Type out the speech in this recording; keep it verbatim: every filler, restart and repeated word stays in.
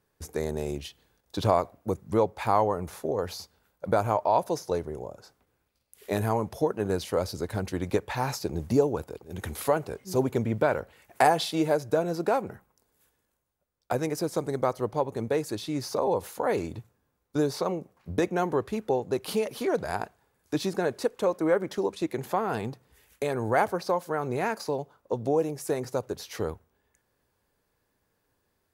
this day and age to talk with real power and force about how awful slavery was and how important it is for us as a country to get past it and to deal with it and to confront it so we can be better, as she has done as a governor. I think it says something about the Republican base that she's so afraid that there's some big number of people that can't hear that, that she's going to tiptoe through every tulip she can find and wrap herself around the axle, avoiding saying stuff that's true.